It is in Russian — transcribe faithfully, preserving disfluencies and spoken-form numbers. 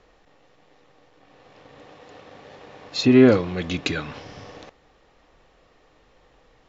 сериал магикян